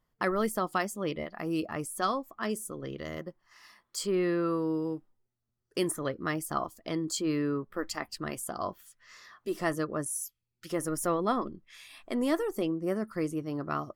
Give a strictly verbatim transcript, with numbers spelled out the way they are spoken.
I really self-isolated. I, I self-isolated to insulate myself and to protect myself because it was because it was so alone. And the other thing, the other crazy thing about